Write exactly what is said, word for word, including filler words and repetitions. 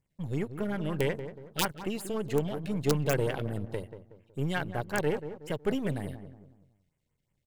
ᱦᱩᱭᱩᱜ ᱠᱟᱱᱟ ᱱᱚᱰᱮ ᱟᱨ ᱛᱤᱥ ᱦᱚᱸ ᱡᱚᱢᱟᱜ ᱜᱤᱧ ᱡᱚᱢ ᱫᱟᱲᱮᱭᱟᱜᱼᱟ ᱢᱮᱱᱛᱮ ᱤᱧᱟᱹᱜ ᱫᱟᱠᱟ ᱨᱮ ᱪᱟᱯᱲᱤ ᱢᱮᱱᱟᱭᱟ ᱾